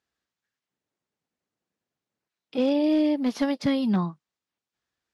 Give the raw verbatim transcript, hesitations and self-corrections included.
ええー、めちゃめちゃいいな。